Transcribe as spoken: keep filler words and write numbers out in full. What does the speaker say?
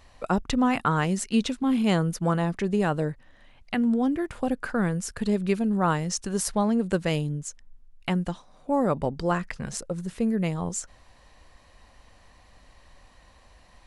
up to my eyes each of my hands one after the other, and wondered what occurrence could have given rise to the swelling of the veins and the horrible blackness of the fingernails.